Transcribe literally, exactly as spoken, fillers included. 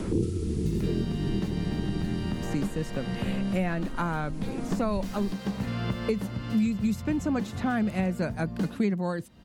system. And um, so uh, it's you, you spend so much time as a, a, a creative artist